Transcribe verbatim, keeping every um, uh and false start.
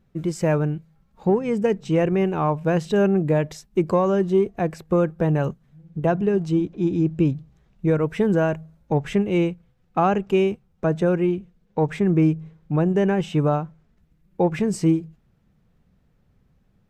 twenty-seven. Who is the chairman of Western Ghats Ecology Expert Panel W G E E P? Your options are option A R K Pachauri, option B Vandana Shiva, option C